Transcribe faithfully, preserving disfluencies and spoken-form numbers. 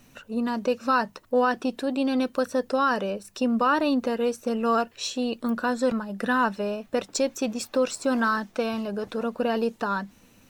inadecvat, o atitudine nepăsătoare, schimbarea intereselor și, în cazuri mai grave, percepții distorsionate în legătură cu realitatea.